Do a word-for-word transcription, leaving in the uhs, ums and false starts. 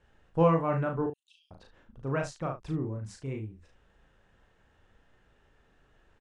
Four of our number were shot, but the rest got through unscathed.